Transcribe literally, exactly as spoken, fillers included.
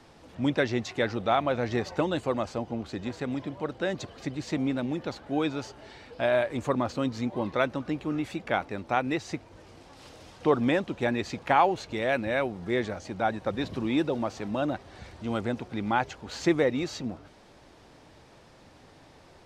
Muita gente quer ajudar, mas a gestão da informação, como você disse, é muito importante, porque se dissemina muitas coisas, é, informações desencontradas, então tem que unificar, tentar nesse tormento que é, nesse caos que é, né? Veja, a cidade está destruída, uma semana de um evento climático severíssimo.